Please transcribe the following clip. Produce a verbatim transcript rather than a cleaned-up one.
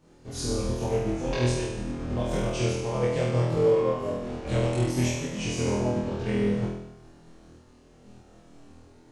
să fac un fond, este la fel aceeași valoare, chiar dacă, chiar dacă există și critice zero virgulă trei